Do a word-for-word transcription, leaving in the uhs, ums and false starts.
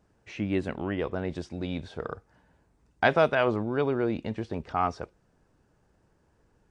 she isn't real. Then he just leaves her. I thought that was a really, really interesting concept.